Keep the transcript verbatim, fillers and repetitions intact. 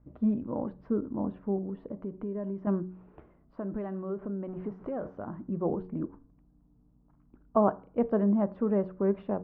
give vores tid, vores fokus, at det er det, der ligesom sådan på en eller anden måde får manifesteret sig i vores liv. Og efter den her to-dages workshop,